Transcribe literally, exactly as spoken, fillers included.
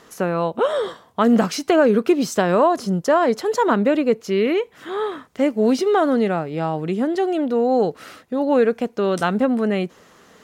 있어요. 아니, 낚싯대가 이렇게 비싸요? 진짜? 천차만별이겠지? 백오십만 원이라. 야, 우리 현정님도 요거 이렇게 또 남편분의